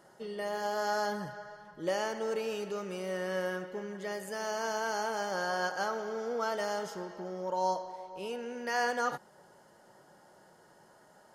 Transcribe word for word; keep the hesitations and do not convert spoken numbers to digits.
لا نريد منكم جزاء ولا شكورا إنا نخ